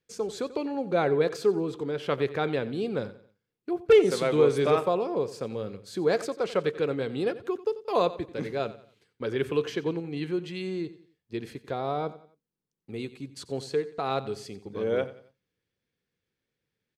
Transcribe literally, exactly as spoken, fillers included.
Se eu tô num lugar, o Axl Rose começa a chavecar a minha mina, eu penso duas vezes. Eu falo, nossa, mano, se o Axl tá chavecando a minha mina é porque eu tô top, tá ligado? Mas ele falou que chegou num nível de, de ele ficar meio que desconcertado, assim, com o bagulho. É.